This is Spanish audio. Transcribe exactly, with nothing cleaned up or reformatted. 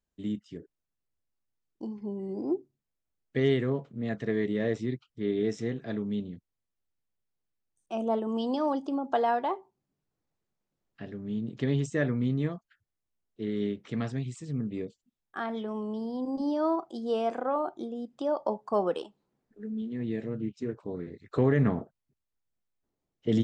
litio, Ujú. pero me atrevería a decir que es el aluminio. El aluminio, última palabra. Aluminio, ¿qué me dijiste? Aluminio, eh, ¿qué más me dijiste? Se me olvidó. Aluminio, hierro, litio o cobre. Aluminio, hierro, litio, cobre. El cobre no. El